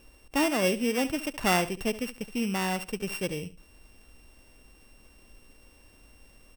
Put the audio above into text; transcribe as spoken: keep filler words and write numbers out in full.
Finally, he lent us a car to take us the few miles to the city.